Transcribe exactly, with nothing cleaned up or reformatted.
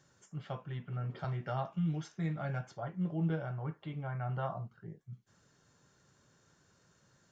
Die letzten verbliebenen Kandidaten mussten in einer zweiten Runde erneut gegeneinander antreten.